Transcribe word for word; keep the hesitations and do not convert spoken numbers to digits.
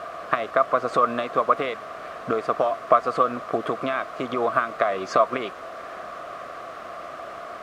ให้กับประชาชนในทั่วประเทศโดยเฉพาะประชาชนผู้ทุกข์ยากที่อยู่ห่างไกลซอกหลีก